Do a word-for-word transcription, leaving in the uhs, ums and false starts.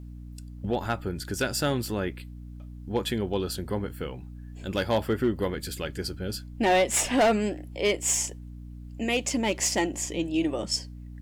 what happens? Because that sounds like watching a Wallace and Gromit film, and like halfway through, Gromit just like disappears. No, it's um, it's made to make sense in universe.